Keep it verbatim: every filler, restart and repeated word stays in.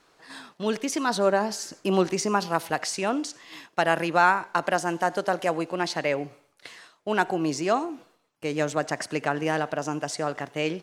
Moltíssimes hores i moltíssimes reflexions per arribar a presentar tot el que avui coneixereu. Una comissió, que ja us vaig explicar el dia de la presentació del cartell,